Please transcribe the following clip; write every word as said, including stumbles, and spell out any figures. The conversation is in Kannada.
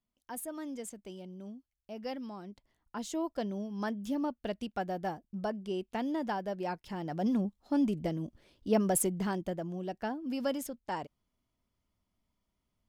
ಅಸಮಂಜಸತೆಯನ್ನು ಎಗರ್ಮಾಂಟ್ ಅಶೋಕನು ಮಧ್ಯಮಪ್ರತಿಪದದ ಬಗ್ಗೆ ತನ್ನದಾದ ವ್ಯಾಖ್ಯಾನವನ್ನು ಹೊಂದಿದ್ದನು ಎಂಬ ಸಿದ್ಧಾಂತದ ಮೂಲಕ ವಿವರಿಸುತ್ತಾರೆ.